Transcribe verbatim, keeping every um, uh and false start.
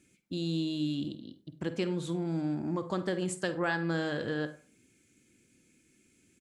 e, e para termos um, uma conta de Instagram uh,